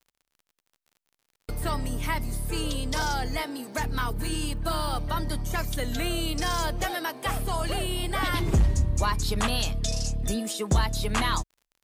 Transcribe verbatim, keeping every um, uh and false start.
Tell me, have you seen her? Let me wrap my weave up. I'm the trap Selena, dame más gasolina. Watch your man, then you should watch your mouth.